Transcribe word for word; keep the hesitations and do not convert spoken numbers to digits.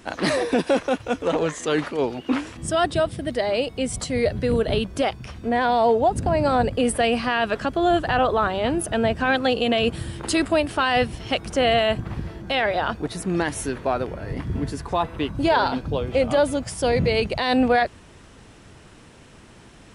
That was so cool. So our job for the day is to build a deck. Now what's going on is they have a couple of adult lions and they're currently in a two point five hectare area. Which is massive, by the way, which is quite big. Yeah, for an enclosure. It does look so big, and we're at